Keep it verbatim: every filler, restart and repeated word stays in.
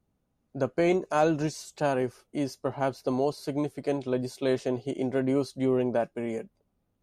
The Payne-Aldrich Tariff is perhaps the most significant legislation he introduced during that period.